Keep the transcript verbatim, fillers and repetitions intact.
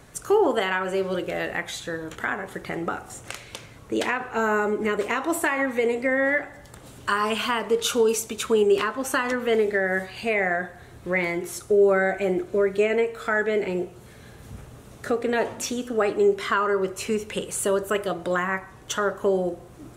It's cool that I was able to get an extra product for ten bucks. The um, now the apple cider vinegar, I had the choice between the apple cider vinegar hair rinse or an organic carbon and coconut teeth whitening powder with toothpaste. So it's like a black charcoal